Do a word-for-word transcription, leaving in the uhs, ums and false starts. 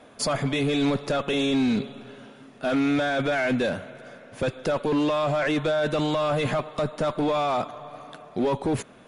صحبه المتقين. أما بعد، فاتقوا الله عباد الله حق التقوى وكفوا